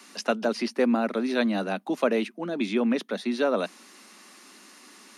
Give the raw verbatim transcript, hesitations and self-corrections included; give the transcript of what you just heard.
L'estat del sistema redissenyada que ofereix una visió més precisa de la